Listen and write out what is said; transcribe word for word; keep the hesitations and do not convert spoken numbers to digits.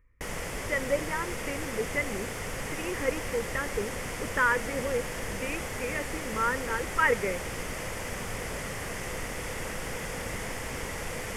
ਚੰਦਰਯਾਨ ਤਿੰਨ ਮਿਸ਼ਨ ਨੂੰ ਸ਼੍ਰੀ ਹਰੀਕੋਟਾ ਤੋਂ ਉਤਾਰਦੇ ਹੋਏ ਦੇਖ ਕੇ ਅਸੀਂ ਮਾਣ ਨਾਲ ਭਰ ਗਏ।